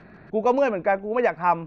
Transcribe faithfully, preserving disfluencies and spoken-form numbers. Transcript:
กูก็เมื่อยเหมือนกันกูไม่อยากทำ